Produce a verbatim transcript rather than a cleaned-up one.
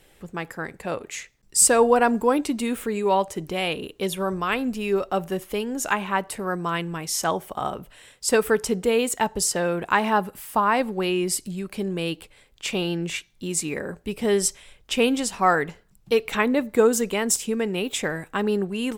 with my current coach. So what I'm going to do for you all today is remind you of the things I had to remind myself of. So for today's episode, I have five ways you can make change easier, because change is hard. It kind of goes against human nature. I mean, we